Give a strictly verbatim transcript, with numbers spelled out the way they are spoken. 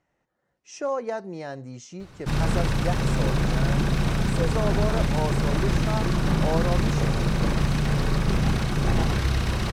شاید میاندیشید که پس از ده سال جنگ سزاوار آسایش و آرامش